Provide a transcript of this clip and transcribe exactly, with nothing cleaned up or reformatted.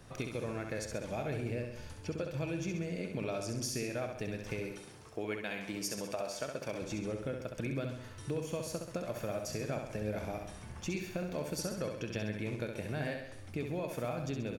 कि corona test करवा रही है जो पैथोलॉजी में एक मुलाजिम से राब्ते में थे। कोविड नाइन्टीन से मुतासरा पैथोलॉजी वर्कर तकरीबन दो सौ सत्तर अफराद से राब्ते में रहा। Chief health officer doctor Janet young का कहना है कि वो अफराद जिनमें